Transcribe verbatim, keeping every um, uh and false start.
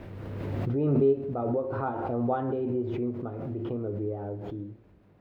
Dream big but work hard and one day these dreams might become a reality.